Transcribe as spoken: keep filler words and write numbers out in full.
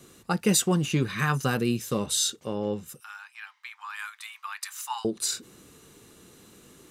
I guess once you have that ethos of uh, you know, B Y O D by default,